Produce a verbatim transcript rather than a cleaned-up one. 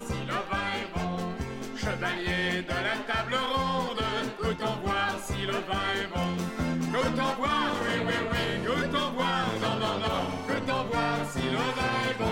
si le vin est bon. Chevalier de la table ronde, goûtons voir si le vin est bon. Goûtons voir, oui, oui, oui, goûtons voir, non, non, non, goûtons voir si le vin est bon.